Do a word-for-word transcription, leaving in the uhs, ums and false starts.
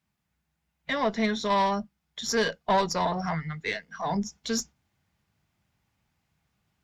因为我听说就是欧洲他们那边好像就是